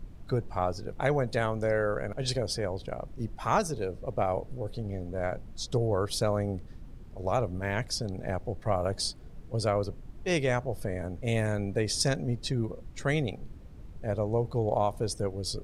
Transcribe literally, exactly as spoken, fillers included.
good positive. I went down there and I just got a sales job. The positive about working in that store selling a lot of Macs and Apple products was I was a big Apple fan, and they sent me to training at a local office that was